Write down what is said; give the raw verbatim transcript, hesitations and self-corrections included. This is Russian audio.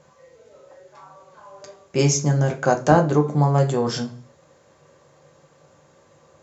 песня наркота друг молодежи